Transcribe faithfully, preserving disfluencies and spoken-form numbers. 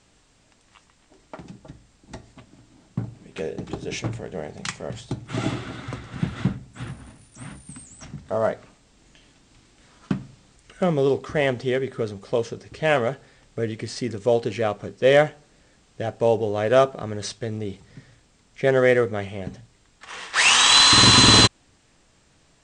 Get it in position before I do anything first. Alright. I'm a little crammed here because I'm closer to the camera, but you can see the voltage output there. That bulb will light up. I'm going to spin the generator with my hand.